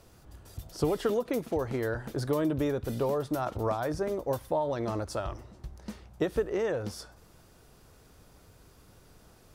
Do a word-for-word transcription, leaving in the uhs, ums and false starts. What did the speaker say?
So what you're looking for here is going to be that the door is not rising or falling on its own. If it is,